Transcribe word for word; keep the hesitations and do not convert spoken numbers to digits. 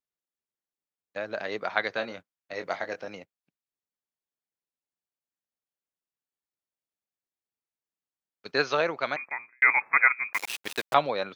لا، لأ، هيبقى حاجة تانية، هيبقى حاجة تانية. كنت لسه صغير وكمان بتفهمه يعني